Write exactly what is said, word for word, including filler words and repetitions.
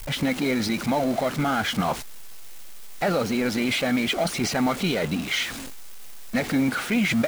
esnek érzik magukat másnap. Ez az érzésem, és azt hiszem a tied is. Nekünk friss